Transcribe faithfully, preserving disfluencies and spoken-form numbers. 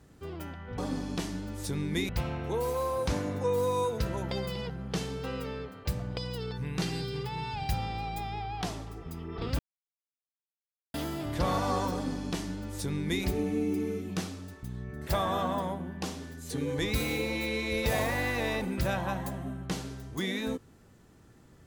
To me, whoa, whoa, whoa. Mm-hmm. Come to me, come to me, and I will